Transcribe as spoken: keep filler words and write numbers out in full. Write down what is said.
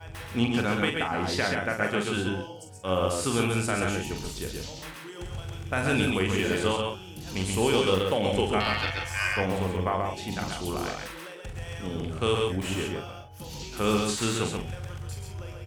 你可能被打一下，大概就是呃四分之三的血就不见了。但是你回血的时候，你所有的动作，刚刚动作，你把武器拿出来，你喝补血，喝吃什么，